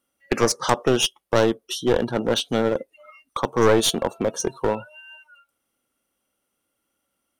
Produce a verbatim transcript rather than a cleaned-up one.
It was published by Peer International Corporation of Mexico.